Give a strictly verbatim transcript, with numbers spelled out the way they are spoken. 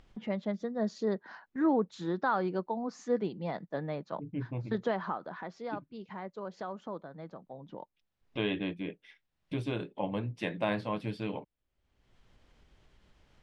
全程真的是入职到一个公司里面的那种是最好的，还是要避开做销售的那种工作？对对对，就是我们简单说，就是我